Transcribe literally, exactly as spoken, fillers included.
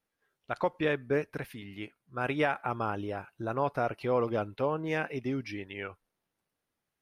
La coppia ebbe tre figli: Maria Amalia, la nota archeologa Antonia ed Eugenio.